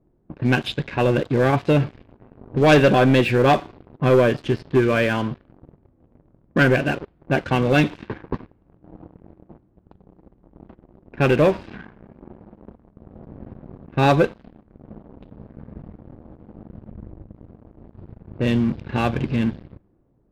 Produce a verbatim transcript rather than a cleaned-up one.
to match the color that you're after. The way that I measure it up, I always just do a um around about that that kind of length. Cut it off, halve it, then halve it again.